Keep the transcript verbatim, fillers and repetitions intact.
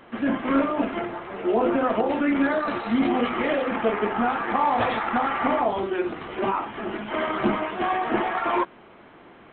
Is it true? Was there holding there? Usually is, but if it's not called, it's not called, and wow.